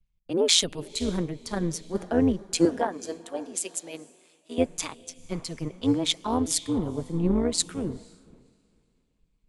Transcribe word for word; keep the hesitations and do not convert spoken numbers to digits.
In a ship of two hundred tons, with only two guns and twenty-six men, he attacked and took an English armed schooner with a numerous crew.